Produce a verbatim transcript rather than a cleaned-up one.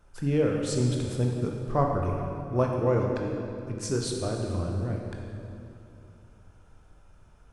Thiers seems to think that property, like royalty, exists by divine right.